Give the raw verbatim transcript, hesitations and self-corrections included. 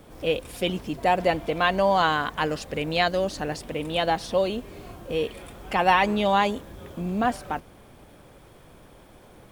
Eh, felicitar de antemano a, a los premiados, a las premiadas hoy. Eh, cada año hay más participación.